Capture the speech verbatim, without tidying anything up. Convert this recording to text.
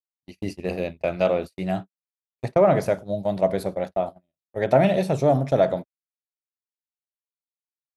difíciles de entender del cine. Está bueno que sea como un contrapeso para Estados Unidos. Porque también eso ayuda mucho a la